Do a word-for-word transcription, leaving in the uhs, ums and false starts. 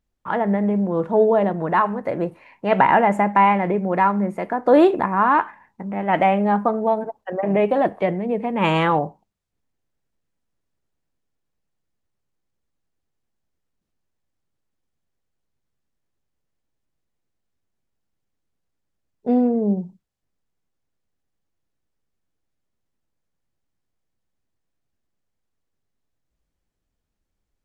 Hỏi là nên đi mùa thu hay là mùa đông á, tại vì nghe bảo là Sapa là đi mùa đông thì sẽ có tuyết đó, thành ra là đang ờ, phân vân là nên đi cái lịch trình nó như thế nào. Ừ.